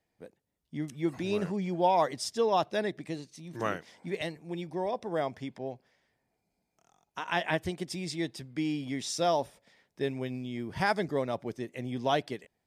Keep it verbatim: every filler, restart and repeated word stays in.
But you you're being right. who you are. It's still authentic because it's you. Right. You and when you grow up around people, I, I think it's easier to be yourself than when you haven't grown up with it and you like it.